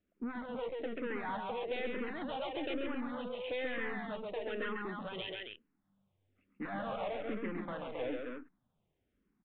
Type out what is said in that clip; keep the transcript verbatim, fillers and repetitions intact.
Well, there's some curiosity there, but I don't think anyone really cares what someone else is running. Yeah, I don't think anybody does.